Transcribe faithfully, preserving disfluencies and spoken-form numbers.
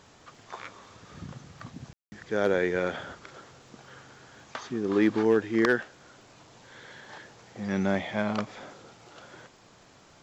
We've got a, uh, see the lee board here, and I have